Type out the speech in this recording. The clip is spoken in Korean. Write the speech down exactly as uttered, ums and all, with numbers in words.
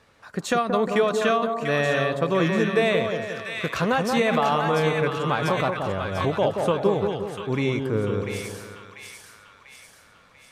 그쵸? 너무 귀여웠죠? 네, 저도 있는데 그 강아지의 마음을 그래도 좀 알 것 같아요. 뭐가 없어도 우리 그